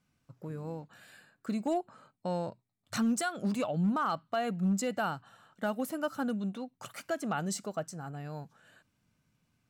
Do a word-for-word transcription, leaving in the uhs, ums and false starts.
같고요. 그리고 어 당장 우리 엄마 아빠의 문제다라고 생각하는 분도 그렇게까지 많으실 것 같진 않아요.